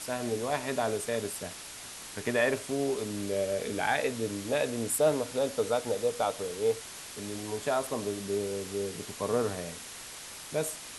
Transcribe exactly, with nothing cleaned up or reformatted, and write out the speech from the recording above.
السهم الواحد على سعر السهم، فكده عرفوا العائد النقدي من السهم خلال التوزيعات النقديه بتاعته، يعني ايه اللي المنشاه اصلا بتقررها يعني. بس